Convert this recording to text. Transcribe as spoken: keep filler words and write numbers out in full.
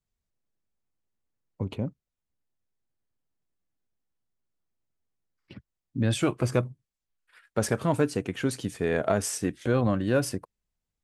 Ok. Bien sûr, parce qu'ap- parce qu'après, en fait, il y a quelque chose qui fait assez peur dans l'I A, c'est